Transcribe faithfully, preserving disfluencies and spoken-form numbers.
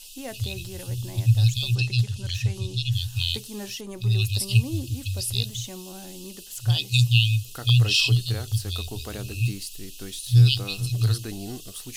и отреагировать на это, чтобы таких нарушений, такие нарушения были устранены и в последующем не допускались. Как происходит реакция, какой порядок действий? То есть это гражданин в случае